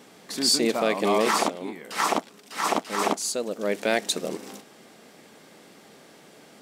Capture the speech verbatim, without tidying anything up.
see if I can make some, and then sell it right back to them.